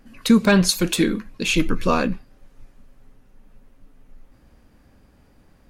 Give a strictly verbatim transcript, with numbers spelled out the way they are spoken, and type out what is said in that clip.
"Twopence for two," the sheep replied.